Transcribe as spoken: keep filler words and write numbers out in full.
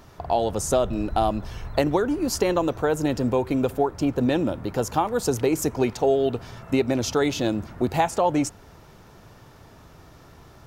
all of a sudden. Um, and where do you stand on the president invoking the fourteenth Amendment? Because Congress has basically told the administration, we passed all these